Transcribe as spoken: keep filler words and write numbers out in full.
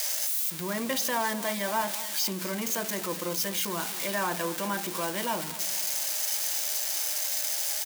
Duen beste abantaila bat, sinkronizatzeko prozesua erabat automatikoa dela da.